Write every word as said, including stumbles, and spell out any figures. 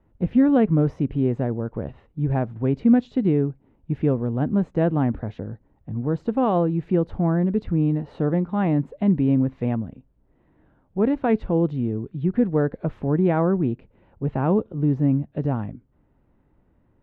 If you're like most C P As I work with, you have way too much to do, you feel relentless deadline pressure, and worst of all, you feel torn between serving clients and being with family. What if I told you you could work a forty-hour week without losing a dime?